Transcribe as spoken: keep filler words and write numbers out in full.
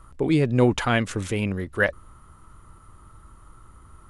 but we had no time for vain regret.